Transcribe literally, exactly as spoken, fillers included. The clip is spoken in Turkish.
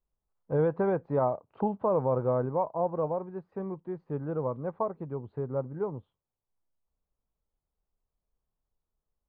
Evet evet ya, Tulpar var galiba. Abra var, bir de Semruk diye serileri var. Ne fark ediyor bu seriler biliyor musun?